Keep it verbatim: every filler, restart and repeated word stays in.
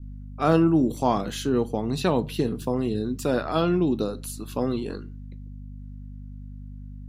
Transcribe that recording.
安陆话是黄孝片方言在安陆的子方言。